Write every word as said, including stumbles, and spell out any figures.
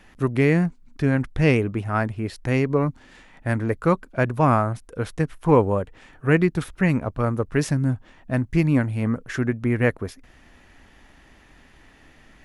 Rouget turned pale behind his table, and Lecoq advanced a step forward, ready to spring upon the prisoner and pinion him should it be requisite.